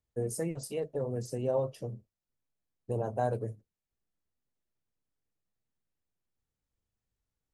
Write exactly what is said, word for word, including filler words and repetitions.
De seis a siete o de seis a ocho de la tarde.